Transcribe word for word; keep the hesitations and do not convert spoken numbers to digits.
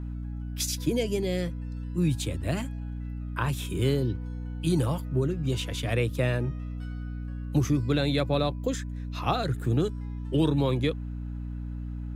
kichkinagina uychada ahil, inoq bo'lib yashashar ekan. Mushuk bilan yapaloq qush har kuni o'rmonga